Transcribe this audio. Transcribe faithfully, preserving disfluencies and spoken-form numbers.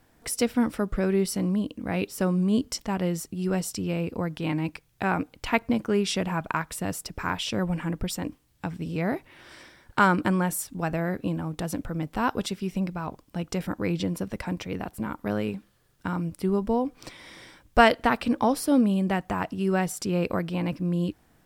It's different for produce and meat, right? So meat that is U S D A organic um, technically should have access to pasture one hundred percent of the year, um, unless weather, you know, doesn't permit that, which if you think about like different regions of the country, that's not really um, doable. But that can also mean that that U S D A organic meat